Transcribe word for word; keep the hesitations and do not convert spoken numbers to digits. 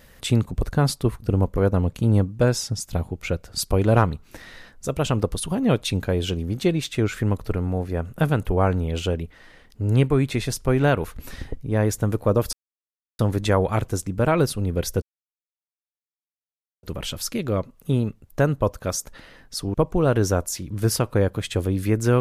odcinku podcastu, w którym opowiadam o kinie bez strachu przed spoilerami. Zapraszam do posłuchania odcinka, jeżeli widzieliście już film, o którym mówię, ewentualnie jeżeli nie boicie się spoilerów. Ja jestem wykładowcą Wydziału Artes Liberales Uniwersytetu Warszawskiego i ten podcast służy popularyzacji wysokojakościowej wiedzy o